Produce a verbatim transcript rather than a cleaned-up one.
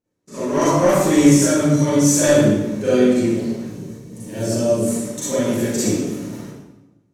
Roughly seven point seven billion people as of twenty fifteen.